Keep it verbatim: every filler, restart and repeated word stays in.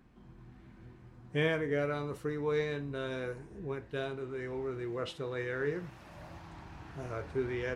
And I got on the freeway and uh, went down to the over the West L A area uh, to the